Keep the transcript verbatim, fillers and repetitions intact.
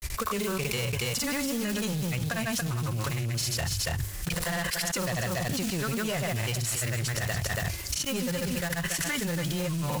これを受けて、じゅうにんの議員が一般質問を行いました。また、市長からじゅうきゅうよんやが提出されました。審議の時がすべての議員も